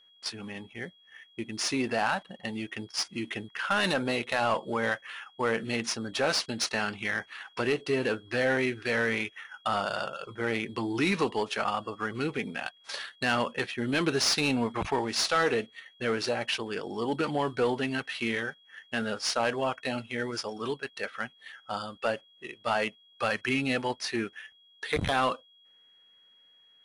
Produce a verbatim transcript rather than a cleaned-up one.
zoom in here. You can see that, and you can you can kind of make out where where it made some adjustments down here, but it did a very very uh, very believable job of removing that. Now, if you remember the scene where before we started, there was actually a little bit more building up here, and the sidewalk down here was a little bit different. Uh, but by by being able to pick out